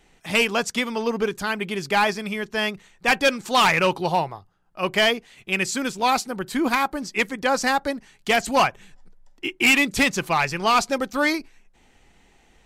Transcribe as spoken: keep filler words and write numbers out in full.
hey, let's give him a little bit of time to get his guys in here thing, that doesn't fly at Oklahoma, okay? And as soon as loss number two happens, if it does happen, guess what? It, it intensifies. And loss number three,